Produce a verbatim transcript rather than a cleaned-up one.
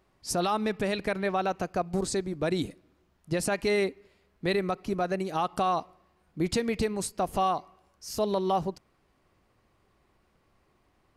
सलाम में पहल करने वाला तकब्बुर से भी बरी है। जैसा कि मेरे मक्की मदनी आका मीठे मीठे मुस्तफ़ा सल्लल्लाहु